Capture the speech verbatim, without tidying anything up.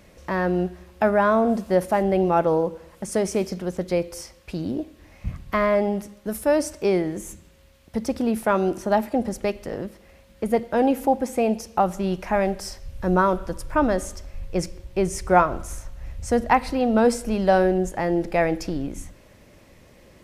um, around the funding model associated with the Jet P. And the first is, particularly from South African perspective, is that only four percent of the current amount that's promised is, is grants. So it's actually mostly loans and guarantees.